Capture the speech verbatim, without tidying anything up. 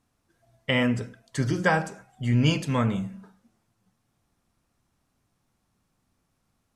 And to do that, you need money.